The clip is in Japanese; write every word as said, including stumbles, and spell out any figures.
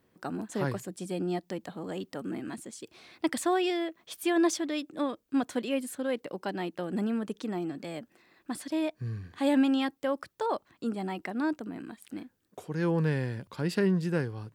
かもそれこそ事前にやっといた方がいいと思いますし、はい、なんかそういう必要な書類を、まあ、とりあえず揃えておかないと何もできないので、まあ、それ早めにやっておくといいんじゃないかなと思いますね、うん、これをね会社員時代は